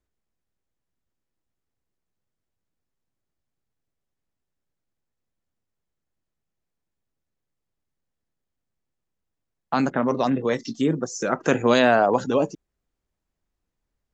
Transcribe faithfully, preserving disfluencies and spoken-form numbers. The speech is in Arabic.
عندك، انا برضو عندي هوايات كتير، بس اكتر هوايه واخده وقتي